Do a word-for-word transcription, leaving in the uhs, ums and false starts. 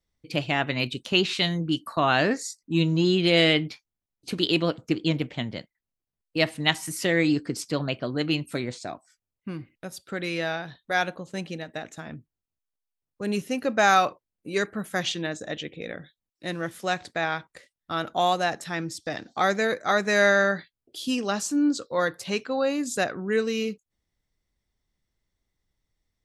to have an education because you needed to be able to be independent. If necessary, you could still make a living for yourself. Hmm. That's pretty uh, radical thinking at that time. When you think about your profession as an educator and reflect back on all that time spent, are there are there key lessons or takeaways that really